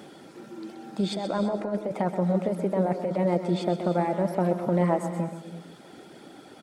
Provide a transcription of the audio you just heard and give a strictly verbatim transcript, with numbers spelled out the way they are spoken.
دیشب اما باز به تفاهم رسیدم و فعلا از دیشب تا به الان صاحب خونه هستیم.